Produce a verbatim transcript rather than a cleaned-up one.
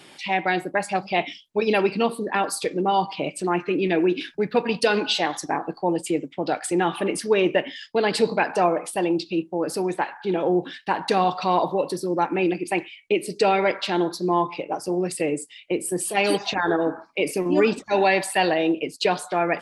hair brands, the breast healthcare, well, you know, we can often outstrip the market. And I think, you know, we we probably don't shout about the quality of the products enough. And it's weird that when I talk about direct selling to people, it's always that, you know, all that dark art of what does all that mean? I keep saying it's a direct channel to market. That's all this is. It's a sales channel. It's a retail way of selling. It's just direct